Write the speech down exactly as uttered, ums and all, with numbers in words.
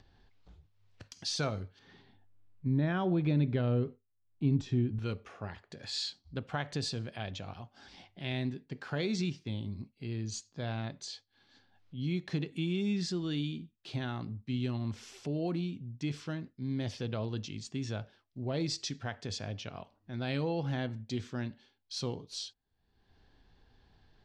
So now we're going to go into the practice, the practice of Agile. And the crazy thing is that you could easily count beyond forty different methodologies. These are ways to practice Agile, and they all have different sorts.